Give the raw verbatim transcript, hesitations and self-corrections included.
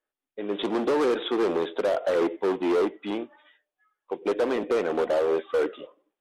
En el segundo verso demuestra a Apple D I P completamente enamorado de Fergie.